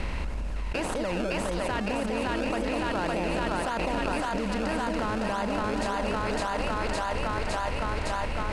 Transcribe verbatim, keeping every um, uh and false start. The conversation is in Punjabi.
ਇਸ ਲਈ ਸਾਡੀ ਸਾਡੀ ਪੱਤਰਕਾਰ ਸਾਥ ਸਾਥ ਡਿਜੀਟਲ ਦੁਕਾਨਦਾਰ